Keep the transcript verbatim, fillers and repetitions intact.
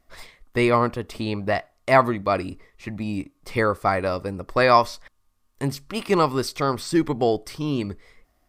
They aren't a team that everybody should be terrified of in the playoffs. And speaking of this term Super Bowl team,